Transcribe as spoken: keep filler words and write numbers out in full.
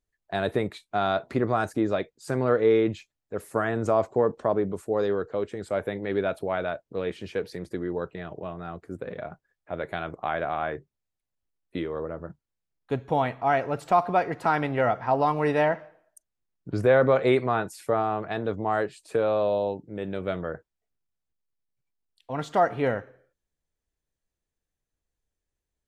And I think uh, Peter Polansky is like similar age. They're friends off court, probably before they were coaching. So I think maybe that's why that relationship seems to be working out well now, because they uh, have that kind of eye to eye view or whatever. Good point. All right, let's talk about your time in Europe. How long were you there? I was there about eight months from end of March till mid-November. I want to start here.